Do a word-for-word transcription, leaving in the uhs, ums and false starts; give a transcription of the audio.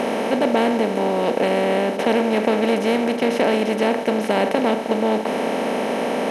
da ben de bu e, tarım yapabileceğim bir köşe ayıracaktım zaten, aklıma o